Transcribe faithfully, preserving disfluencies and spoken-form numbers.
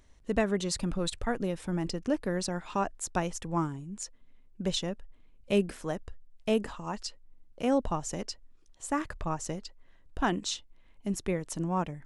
The beverages composed partly of fermented liquors are hot spiced wines, bishop, egg flip, egg hot, ale posset, sack posset, punch, and spirits and water.